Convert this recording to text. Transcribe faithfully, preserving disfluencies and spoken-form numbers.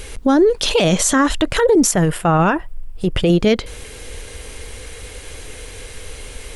One kiss after coming so far, he pleaded.